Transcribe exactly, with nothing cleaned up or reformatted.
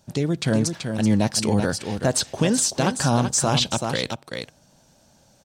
Day returns, Day returns on your next, on your order. next order. That's quince dot com slash upgrade.